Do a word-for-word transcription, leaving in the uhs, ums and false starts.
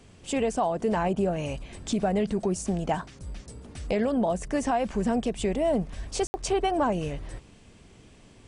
캡슐에서 얻은 아이디어에 기반을 두고 있습니다. 앨런 머스크사의 부산 캡슐은 시속 칠백 마일,